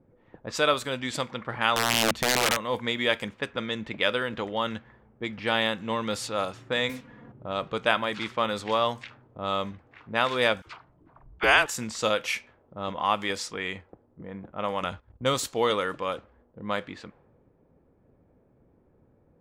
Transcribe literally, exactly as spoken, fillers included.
I said I was going to do something for Halloween, too. I don't know if maybe I can fit them in together into one big, giant, enormous uh, thing. Uh, but that might be fun as well. Um, now that we have bats and such, um, obviously, I mean, I don't want to... No spoiler, but there might be some